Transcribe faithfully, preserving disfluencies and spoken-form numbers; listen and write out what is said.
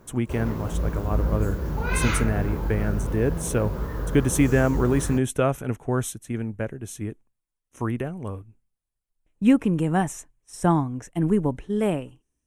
this weekend, much like a lot of other Cincinnati bands did. So it's good to see them releasing new stuff, and of course, it's even better to see it free download. You can give us songs, and we will play